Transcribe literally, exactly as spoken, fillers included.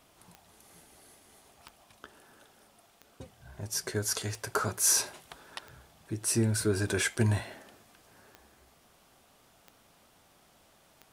Jetzt gehört es gleich der Katz bzw. der Spinne.